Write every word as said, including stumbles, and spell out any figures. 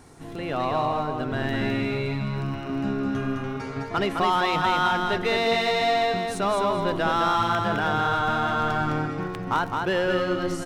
Flee o'er the main, and if I had the gifts of the Dadan, I'd build a